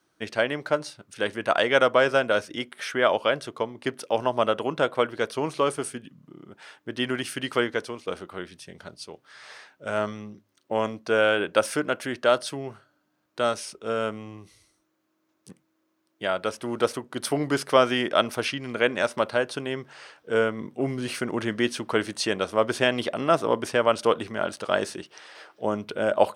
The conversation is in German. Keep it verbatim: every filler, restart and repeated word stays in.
nicht teilnehmen kannst. Vielleicht wird der Eiger dabei sein, da ist eh schwer auch reinzukommen. Gibt es auch nochmal darunter Qualifikationsläufe, für die, mit denen du dich für die Qualifikationsläufe qualifizieren kannst. So. Ähm, und äh, das führt natürlich dazu, dass, ähm, ja, dass, du, dass du gezwungen bist, quasi an verschiedenen Rennen erstmal teilzunehmen, ähm, um sich für ein O T M B zu qualifizieren. Das war bisher nicht anders, aber bisher waren es deutlich mehr als dreißig. Und äh, auch